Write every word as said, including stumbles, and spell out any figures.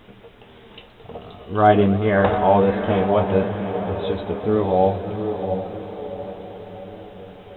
uh, right in here. All this came with it. It's just a through hole.